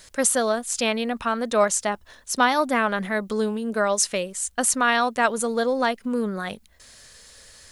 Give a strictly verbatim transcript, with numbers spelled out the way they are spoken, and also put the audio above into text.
Priscilla, standing upon the doorstep, smiled down on her blooming girl's face, a smile that was a little like moonlight.